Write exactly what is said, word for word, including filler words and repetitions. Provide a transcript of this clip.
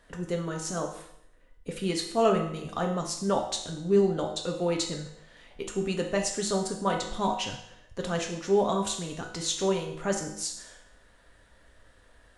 within myself. If he is following me, I must not and will not avoid him. It will be the best result of my departure that I shall draw after me that destroying presence.